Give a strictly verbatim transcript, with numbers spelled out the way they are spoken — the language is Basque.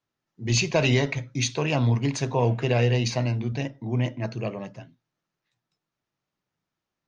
Bisitariek historian murgiltzeko aukera ere izanen dute gune natural honetan.